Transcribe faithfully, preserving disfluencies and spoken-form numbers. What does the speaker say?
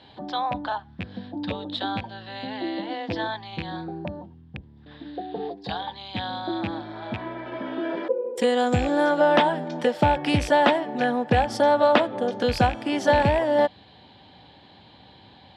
रातों का तू चांद वे जानिया जानिया। तेरा मिलना बड़ा इत्तेफाकी सा है, मैं हूँ प्यासा बहुत और तू साकी सा है।